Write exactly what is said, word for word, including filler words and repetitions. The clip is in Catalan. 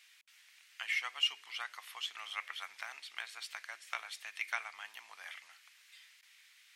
Això va suposar que fossin els representants més destacats de l'estètica alemanya moderna.